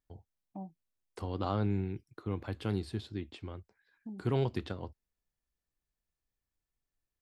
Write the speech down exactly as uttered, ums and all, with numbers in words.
어, 더 나은 그런 발전이 있을 수도 있지만 음, 그런 것도 있잖아.